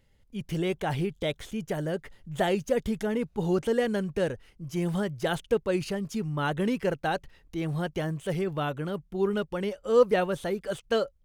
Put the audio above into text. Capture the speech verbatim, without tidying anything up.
इथले काही टॅक्सी चालक जायच्या ठिकाणी पोहोचल्यानंतर जेव्हा जास्त पैशांची मागणी करतात तेव्हा त्यांचं हे वागणं पूर्णपणे अव्यावसायिक असतं.